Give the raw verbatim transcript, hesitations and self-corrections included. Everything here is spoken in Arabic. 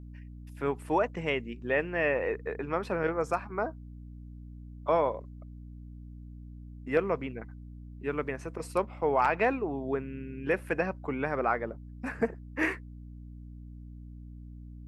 في, في وقت هادي، لان الممشى لما بيبقى زحمه. اه، يلا بينا. يلا بينا ستة الصبح وعجل، ونلف دهب كلها بالعجله.